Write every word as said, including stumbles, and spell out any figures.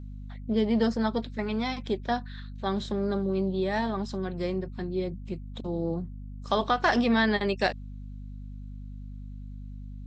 Jadi dosen aku tuh pengennya kita langsung nemuin dia, langsung ngerjain depan dia gitu. Kalau kakak gimana nih kak?